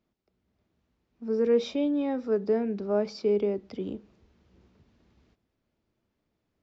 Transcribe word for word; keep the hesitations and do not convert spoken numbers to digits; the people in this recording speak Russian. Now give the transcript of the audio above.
возвращение в эдем два серия три